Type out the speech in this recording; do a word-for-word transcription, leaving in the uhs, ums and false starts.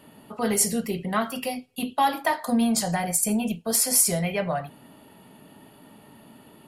Dopo le sedute ipnotiche, Ippolita comincia a dare segni di possessione diabolica.